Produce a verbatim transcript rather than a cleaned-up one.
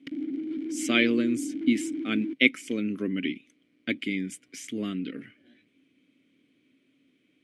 Silence is an excellent remedy against slander.